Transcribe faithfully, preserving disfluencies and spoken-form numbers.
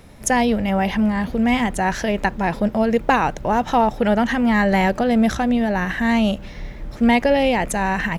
จะอยู่ในวัยทำงานคุณแม่อาจจะเคยตักบ่ายคุณโอ๊ตหรือเปล่าแต่ว่าพอคุณโอ๊ตต้องทำงานแล้วก็เลยไม่ค่อยมีเวลาให้คุณแม่ก็เลยอยากจะหา